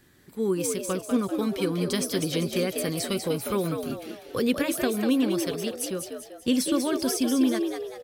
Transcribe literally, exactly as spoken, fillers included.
cui se qualcuno compie un gesto di gentilezza nei suoi confronti o gli presta un minimo servizio, il suo volto si illumina